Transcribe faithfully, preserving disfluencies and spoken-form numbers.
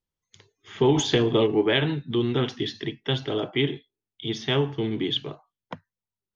Fou seu del govern d'un dels districtes de l'Epir i seu d'un bisbe.